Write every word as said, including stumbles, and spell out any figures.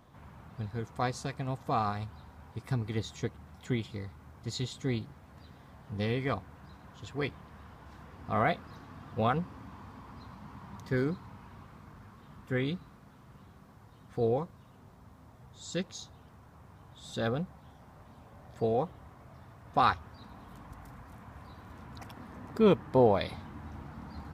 When her five second oh five, you come get this trick treat here. This is treat. And there you go. Just wait. Alright. One, two, three, four, six, seven, four, five. Good boy.